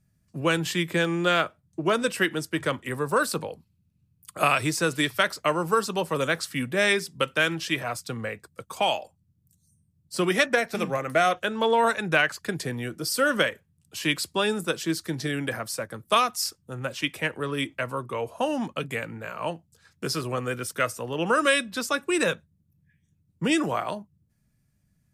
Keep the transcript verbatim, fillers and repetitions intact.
when she can, uh, when the treatments become irreversible. Uh, he says the effects are reversible for the next few days, but then she has to make the call. So we head back to the runabout, and Melora and Dax continue the survey. She explains that she's continuing to have second thoughts and that she can't really ever go home again now. This is when they discuss The Little Mermaid, just like we did. Meanwhile,